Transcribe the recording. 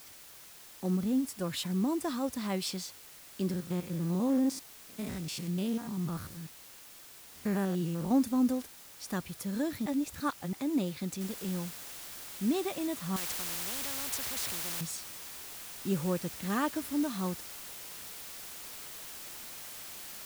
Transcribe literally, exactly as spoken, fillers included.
Omringd door charmante houten huisjes, indrukwekkende molens en traditionele ambachten. Terwijl je hier rondwandelt, stap je terug in de achttiende en negentiende eeuw. Midden in het hart van de Nederlandse geschiedenis. Je hoort het kraken van de hout